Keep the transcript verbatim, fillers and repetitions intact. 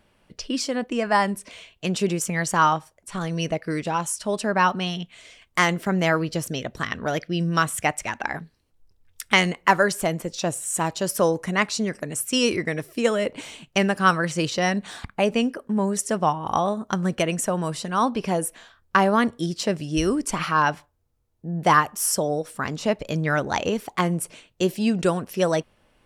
at the events, introducing herself, telling me that Guru Joss told her about me. And from there, we just made a plan. We're like, we must get together. And ever since, it's just such a soul connection. You're going to see it. You're going to feel it in the conversation. I think most of all, I'm like getting so emotional because I want each of you to have that soul friendship in your life. And if you don't feel like